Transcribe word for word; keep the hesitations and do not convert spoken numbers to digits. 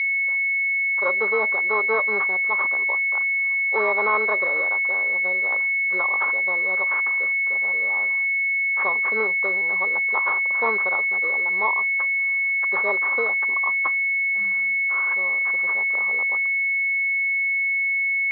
För att då vet jag, då, då ungefär plasten borta. Och även andra grejer, att jag, jag väljer glas, jag väljer rostfritt, jag väljer sånt som inte innehåller plast. Och framförallt när det gäller mat, speciellt fet mat, mm. så, så försöker jag hålla bort